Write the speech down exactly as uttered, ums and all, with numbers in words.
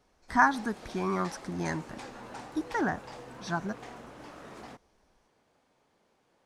Każdy pieniądz klientek. I tyle. Żadne